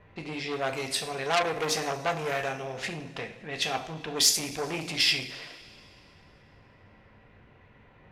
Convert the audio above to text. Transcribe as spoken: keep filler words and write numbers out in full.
Si diceva che insomma, le lauree prese in Albania erano finte, invece appunto questi politici